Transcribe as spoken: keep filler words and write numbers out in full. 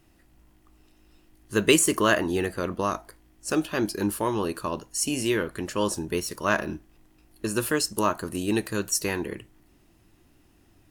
The Basic Latin Unicode block, sometimes informally called C zero Controls in Basic Latin, is the first block of the Unicode standard.